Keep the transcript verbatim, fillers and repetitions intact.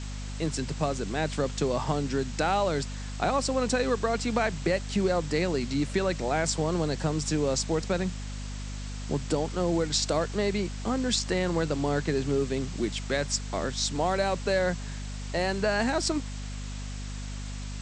Instant deposit match for up to one hundred dollars. I also want to tell you we're brought to you by BetQL Daily. Do you feel like the last one when it comes to uh, sports betting? Well, don't know where to start maybe? Understand where the market is moving, which bets are smart out there, and uh, have some